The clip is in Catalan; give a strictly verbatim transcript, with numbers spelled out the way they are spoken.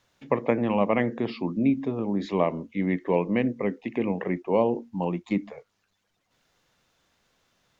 Pertanyen a la branca sunnita de l'Islam i habitualment practiquen el ritual malikita.